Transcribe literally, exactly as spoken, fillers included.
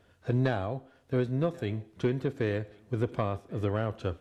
and now there is nothing to interfere with the path of the router.